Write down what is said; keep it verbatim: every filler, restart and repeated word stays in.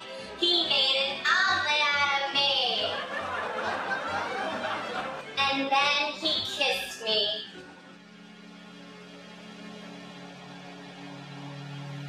He made an omelet out of me. And then he kissed me.